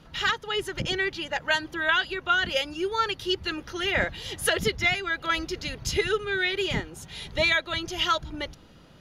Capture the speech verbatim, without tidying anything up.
pathways of energy that run throughout your body, and you want to keep them clear. So today we're going to do two meridians. They are going to help